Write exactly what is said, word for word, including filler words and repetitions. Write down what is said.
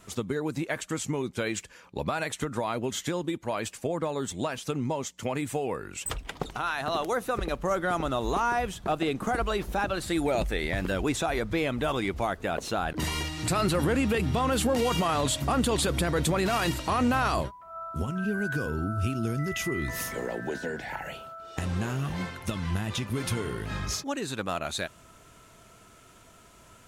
The beer with the extra smooth taste, Le Mans Extra Dry, will still be priced four dollars less than most twenty-fours. Hi, hello. We're filming a program on the lives of the incredibly fabulously wealthy, and uh, we saw your B M W parked outside. Tons of really big bonus reward miles until September twenty-ninth on Now. One year ago, he learned the truth. You're a wizard, Harry. And now, the magic returns. What is it about us?